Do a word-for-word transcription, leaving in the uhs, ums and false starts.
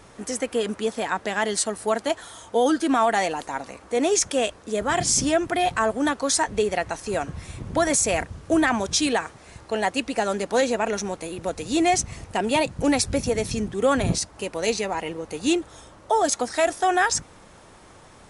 antes de que empiece a pegar el sol fuerte o última hora de la tarde. Tenéis que llevar siempre alguna cosa de hidratación. Puede ser una mochila con la típica donde podéis llevar los botellines, también hay una especie de cinturones que podéis llevar el botellín, o escoger zonas